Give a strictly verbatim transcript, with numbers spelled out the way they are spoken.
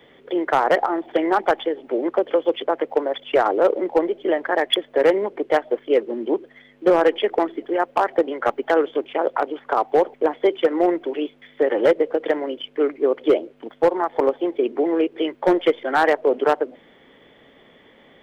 prin care a înstrăinat acest bun către o societate comercială, în condițiile în care acest teren nu putea să fie vândut, deoarece constituia parte din capitalul social adus ca aport la S C Mon Turist S R L de către municipiul Gheorgheni, în forma folosinței bunului prin concesionarea pe o durată de